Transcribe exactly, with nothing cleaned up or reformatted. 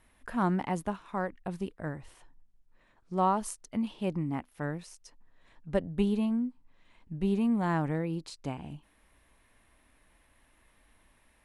come as the heart of the earth, lost and hidden at first, but beating, beating louder each day.